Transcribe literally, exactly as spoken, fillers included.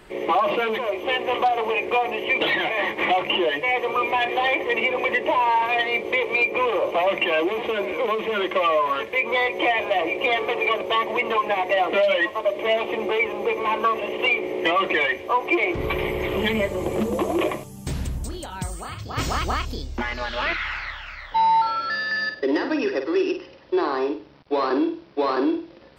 I'll send, send somebody with a gun to shoot him. Okay. I stabbed him with my knife and hit him with the tire, and he bit me good. Okay, we'll send, we'll send a car over. Big red Cadillac. You can't miss it, got the back window knocked out. Right. I'm a trash and brazen with my nose and seat. Okay. Okay. We are wacky. Wack, wack, wacky. nine one one. The number you have reached, nine one one.